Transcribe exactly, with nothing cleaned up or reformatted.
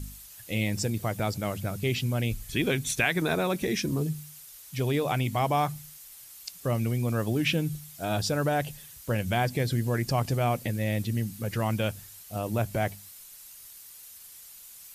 and seventy-five thousand dollars in allocation money. See, they're stacking that allocation money. Jalil Anibaba from New England Revolution, uh, center back. Brandon Vasquez, who we've already talked about. And then Jimmy Madronda, uh, left back.